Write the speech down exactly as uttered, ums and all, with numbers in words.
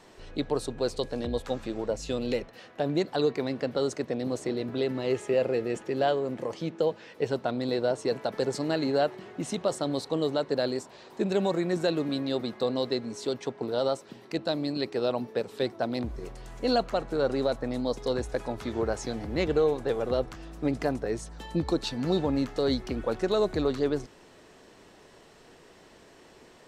Y por supuesto tenemos configuración L E D. También algo que me ha encantado es que tenemos el emblema S R de este lado en rojito. Eso también le da cierta personalidad. Y si pasamos con los laterales, tendremos rines de aluminio bitono de dieciocho pulgadas que también le quedaron perfectamente. En la parte de arriba tenemos toda esta configuración en negro. De verdad me encanta, es un coche muy bonito y que en cualquier lado que lo lleves